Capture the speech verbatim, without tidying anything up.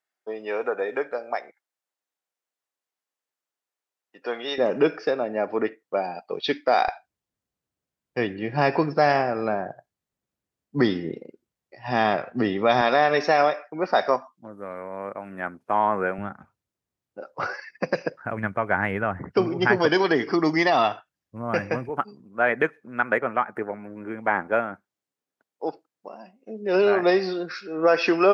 Tôi nhớ đợt đấy Đức đang mạnh. Thì tôi nghĩ là Đức sẽ là nhà vô địch và tổ chức tại hình như hai quốc gia là Bỉ, Hà, Bỉ và Hà Lan hay sao ấy, không biết phải không? Ôi giời ơi, ông nhầm to rồi ông ạ. Ông nhầm to cả hai ý rồi. Không, nhưng hai không phải Đức vô địch, không đúng ý nào à? Đúng rồi, quốc... đây Đức năm đấy còn loại từ vòng bảng cơ. Ồ, nhớ lúc đấy Raschumlöw